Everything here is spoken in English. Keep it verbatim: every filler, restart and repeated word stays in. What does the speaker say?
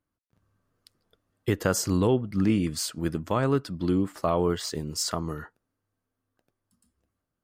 It has lobed leaves with violet-blue flowers in summer.